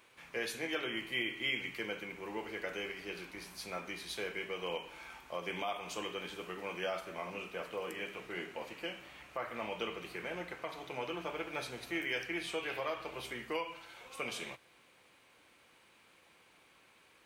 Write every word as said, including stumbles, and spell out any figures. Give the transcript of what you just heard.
Ε, στην ίδια λογική, ήδη και με την Υπουργό που είχε κατέβει και είχε ζητήσει τις συναντήσεις σε επίπεδο δημάρχων σε όλο το νησί το προηγούμενο διάστημα, νομίζω ότι αυτό είναι το οποίο υπόθηκε. Υπάρχει ένα μοντέλο πετυχημένο και πάνω σε αυτό το μοντέλο θα πρέπει να συνεχιστεί η διαχείριση σε ό,τι αφορά το προσφυγικό στο νησί μας.